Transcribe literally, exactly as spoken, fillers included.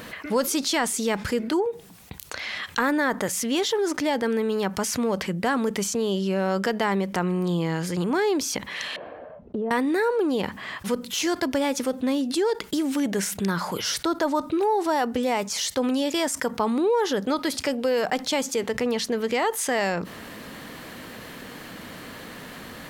Вот сейчас я приду, она-то свежим взглядом на меня посмотрит, да, мы-то с ней годами там не занимаемся, и она мне вот что-то, блядь, вот найдет и выдаст нахуй. Что-то вот новое, блядь, что мне резко поможет. Ну, то есть, как бы, отчасти это, конечно, вариация.